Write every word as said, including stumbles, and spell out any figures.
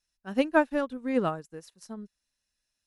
I think I failed to realize this for some